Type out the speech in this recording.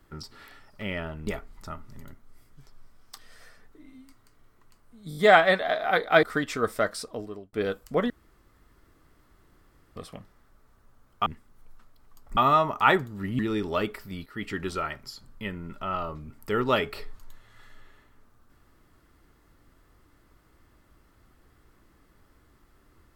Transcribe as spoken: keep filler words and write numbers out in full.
And yeah, so anyway. Yeah, and I, I creature effects a little bit. What are you this one? Um, um I really, really like the creature designs in um they're like